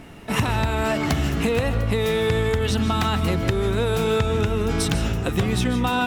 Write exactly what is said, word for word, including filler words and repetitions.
Here's my boots. These are my